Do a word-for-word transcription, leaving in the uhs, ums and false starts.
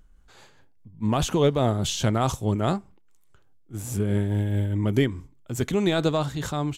מה שקורה בשנה האחרונה, זה מדהים. זה כאילו נהיה הדבר הכי חם